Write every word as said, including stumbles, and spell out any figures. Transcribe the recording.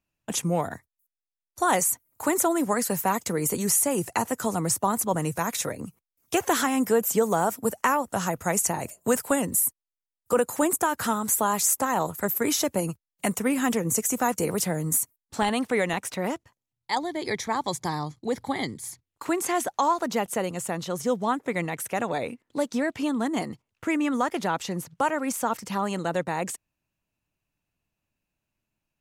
much more. Plus, Quince only works with factories that use safe, ethical, and responsible manufacturing. Get the high-end goods you'll love without the high price tag with Quince. Go to quince.com slash style for free shipping and three sixty-five day returns. Planning for your next trip? Elevate your travel style with Quince. Quince has all the jet-setting essentials you'll want for your next getaway, like European linen, premium luggage options, buttery soft Italian leather bags,